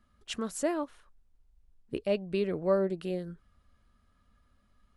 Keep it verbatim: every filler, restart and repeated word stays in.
Myself. The egg beater whirred again.